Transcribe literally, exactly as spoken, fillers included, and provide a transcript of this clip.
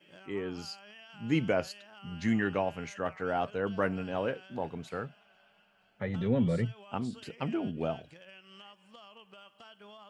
is the best junior golf instructor out there, Brendan Elliott. Welcome, sir. How you doing, buddy? I'm I'm doing well.